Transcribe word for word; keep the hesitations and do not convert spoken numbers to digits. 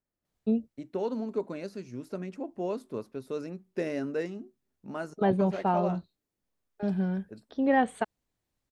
Sim, E todo mundo que eu conheço é justamente o oposto. As pessoas entendem, mas não mas não conseguem falam. falar. Aham. Que engraçado.